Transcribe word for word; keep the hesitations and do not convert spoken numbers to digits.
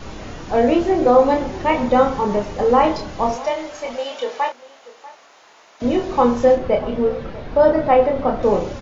A recent government crackdown on the elite ostensibly to fight new concerns that it would further tighten control.